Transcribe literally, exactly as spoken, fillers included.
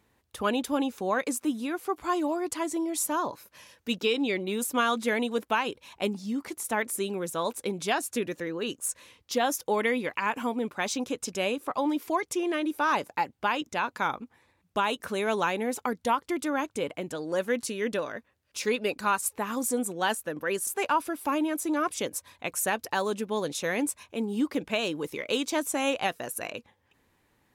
twenty twenty-four is the year for prioritizing yourself. Begin your new smile journey with Byte, and you could start seeing results in just two to three weeks. Just order your at-home impression kit today for only fourteen ninety-five at byte dot com. Byte Clear aligners are doctor-directed and delivered to your door. Treatment costs thousands less than braces. They offer financing options, accept eligible insurance, and you can pay with your H S A F S A.